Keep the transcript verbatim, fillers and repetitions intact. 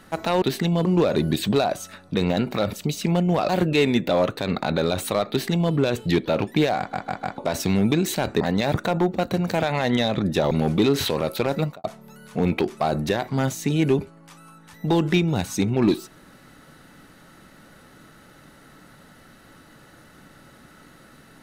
atau seratus lima puluh dua ribu sebelas dengan transmisi manual. Harga yang ditawarkan adalah seratus lima belas juta rupiah. Lokasi mobil Sate Anyar, Kabupaten Karanganyar, Jawa. Mobil surat-surat lengkap. Untuk pajak masih hidup, bodi masih mulus.